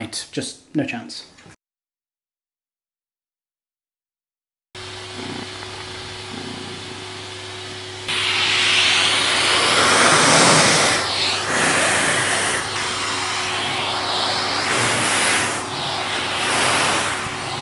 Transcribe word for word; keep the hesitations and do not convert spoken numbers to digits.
Just no chance.